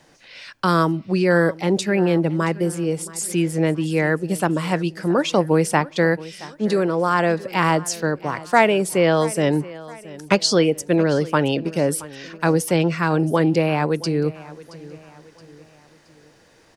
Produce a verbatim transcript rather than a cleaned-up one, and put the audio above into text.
Um, we are entering into my busiest season of the year because I'm a heavy commercial voice actor. I'm doing a lot of ads for Black Friday sales, and actually it's been really funny because I was saying how in one day I would do